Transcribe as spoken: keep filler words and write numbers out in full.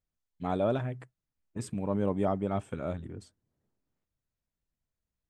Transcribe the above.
ما على ولا حاجة. اسمه رامي ربيعة بيلعب في الأهلي بس.